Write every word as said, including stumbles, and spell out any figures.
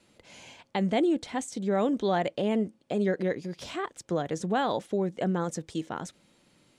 And then you tested your own blood and, and your, your, your cat's blood as well for amounts of P FAS.